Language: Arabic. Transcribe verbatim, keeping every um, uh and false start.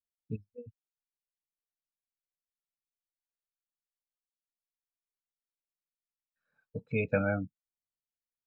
إزاي؟ أوكي تمام.